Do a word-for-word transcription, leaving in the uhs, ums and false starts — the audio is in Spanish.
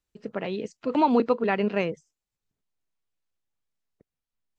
por ahí, es, fue como muy popular en redes.